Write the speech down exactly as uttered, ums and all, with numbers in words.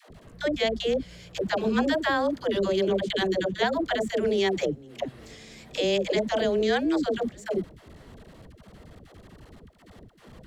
ya que estamos mandatados por el Gobierno Regional de los Lagos para hacer unidad técnica. Eh, en esta reunión nosotros presentamos